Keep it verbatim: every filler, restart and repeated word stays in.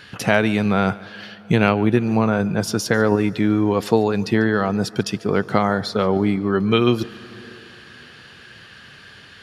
tatty in the, you know, we didn't want to necessarily do a full interior on this particular car, so we removed